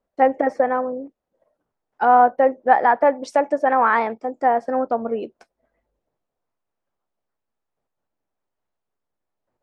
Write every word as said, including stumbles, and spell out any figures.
تالتة ثانوي. اه تالت لا لا، تالت مش تالتة ثانوي عام، تالتة ثانوي تمريض.